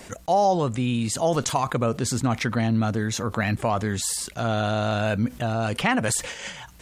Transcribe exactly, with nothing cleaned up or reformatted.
all of these, all the talk about this is not your grandmother's or grandfather's uh, uh, cannabis,